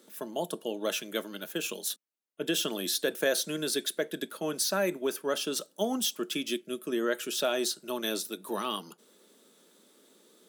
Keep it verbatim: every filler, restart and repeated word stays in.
from multiple Russian government officials. Additionally, steadfast noon is expected to coincide with Russia's own strategic nuclear exercise known as the Grom.